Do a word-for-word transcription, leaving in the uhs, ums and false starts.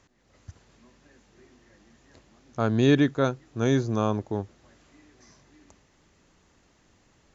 америка наизнанку